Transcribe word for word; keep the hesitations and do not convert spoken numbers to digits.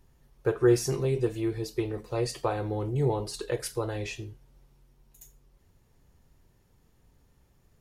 But recently the view has been replaced by a more nuanced explanation.